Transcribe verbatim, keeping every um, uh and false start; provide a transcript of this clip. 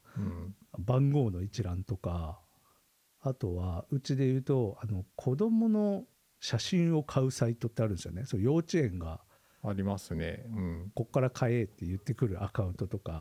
うん、番号の一覧とか、あとはうちで言うとあの子供の写真を買うサイトってあるんですよね。そう幼稚園がありますね、うん、こっから買えって言ってくるアカウントとか